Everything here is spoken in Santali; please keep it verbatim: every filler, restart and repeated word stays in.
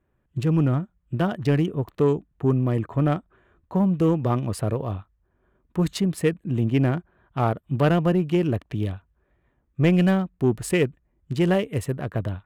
ᱡᱚᱢᱩᱱᱟ ᱫᱟᱜ ᱡᱟᱹᱲᱤ ᱚᱠᱛᱚ ᱯᱩᱱ ᱢᱟᱭᱤᱞ ᱠᱷᱚᱱᱟᱜ ᱠᱚᱢ ᱫᱚ ᱵᱟᱝ ᱚᱥᱟᱨᱚᱜᱼᱟ, ᱯᱩᱪᱷᱤᱢ ᱥᱮᱫ ᱞᱤᱸᱜᱤᱱᱟ ᱟᱨ ᱵᱟᱨᱟᱵᱟᱨᱤ ᱜᱮ ᱞᱟᱹᱠᱛᱤᱭᱟ ᱾ ᱢᱮᱜᱷᱱᱟ ᱯᱩᱵ ᱥᱮᱫ ᱡᱮᱞᱟᱭ ᱮᱥᱮᱫ ᱟᱠᱟᱫᱟ ᱾